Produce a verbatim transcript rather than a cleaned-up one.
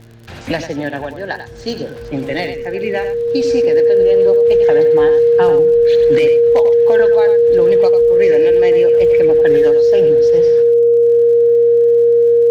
La señora Guardiola sigue sin tener estabilidad y sigue dependiendo esta vez más aún de Pop. Con lo cual, lo único que ha ocurrido en el medio es que hemos perdido seis meses